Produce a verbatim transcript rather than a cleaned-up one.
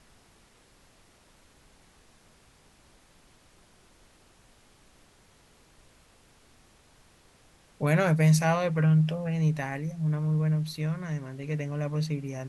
Bueno, he pensado de pronto en Italia, una muy buena opción, además de que tengo la posibilidad